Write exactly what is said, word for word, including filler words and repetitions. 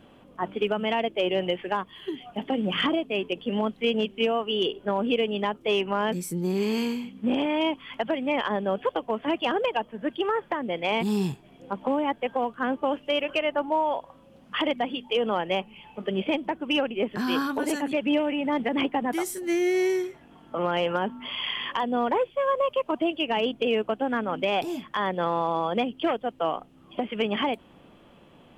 散りばめられているんですが、やっぱりね晴れていて気持ちいい日曜日のお昼になっていますですね。ねやっぱりねあのちょっとこう最近雨が続きましたんでね、ねまあ、こうやってこう乾燥しているけれども晴れた日っていうのはね本当に洗濯日和ですし、お出かけ日和なんじゃないかなとですね思います。あの来週はね結構天気がいいっていうことなので、あのー、ね今日ちょっと久しぶりに晴れ